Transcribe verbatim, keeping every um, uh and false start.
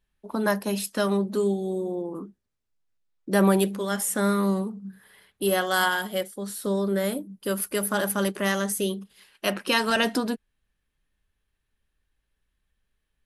pouco na questão do, da manipulação. E ela reforçou, né? Que eu, que eu fa- eu falei pra ela assim, é porque agora tudo